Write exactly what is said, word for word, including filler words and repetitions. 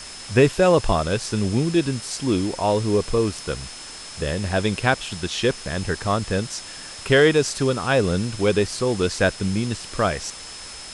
They fell upon us, and wounded and slew all who opposed them. Then, having captured the ship and her contents, carried us to an island, where they sold us at the meanest price.